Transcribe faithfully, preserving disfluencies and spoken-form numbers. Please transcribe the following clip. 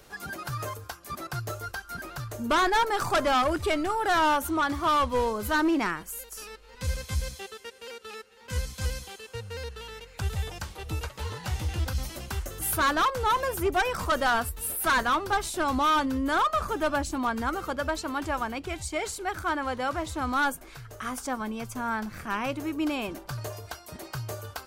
با نام خدا او که نور آسمان ها و زمین است. سلام، نام زیبای خداست. سلام به شما، نام خدا به شما، نام خدا به شما جوانه که چشم خانواده به شماست. از جوانیتان خیر ببینین.